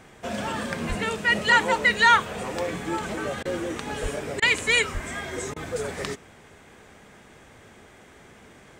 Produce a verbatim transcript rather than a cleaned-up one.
Qu'est-ce que vous faites là? Sortez de là! Venez ici!